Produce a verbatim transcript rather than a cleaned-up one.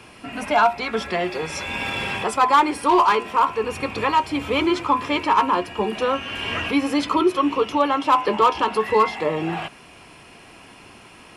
das der AfD bestellt ist. Das war gar nicht so einfach, denn es gibt relativ wenig konkrete Anhaltspunkte, wie sie sich Kunst- und Kulturlandschaft in Deutschland so vorstellen.